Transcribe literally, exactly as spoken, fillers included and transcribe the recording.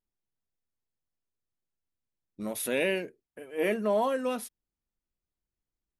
No sé, él no, él lo hace.